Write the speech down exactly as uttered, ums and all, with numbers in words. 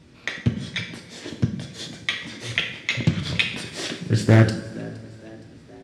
Is that